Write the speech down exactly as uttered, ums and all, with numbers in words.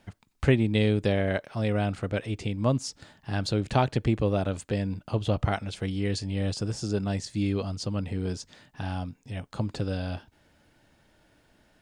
pretty new. They're only around for about eighteen months. Um, so we've talked to people that have been HubSpot partners for years and years. So this is a nice view on someone who has, um, you know, come to the